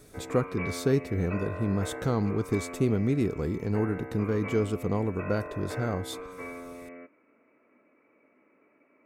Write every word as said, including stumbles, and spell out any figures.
instructed to say to him that he must come with his team immediately in order to convey Joseph and Oliver back to his house.